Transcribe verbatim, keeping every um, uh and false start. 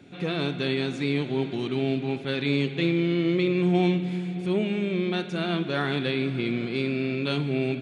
كاد يزيغ قلوب فريق منهم ثم تاب عليهم إنه